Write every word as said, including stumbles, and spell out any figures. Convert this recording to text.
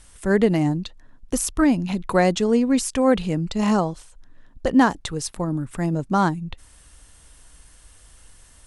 Ferdinand, the spring had gradually restored him to health, but not to his former frame of mind.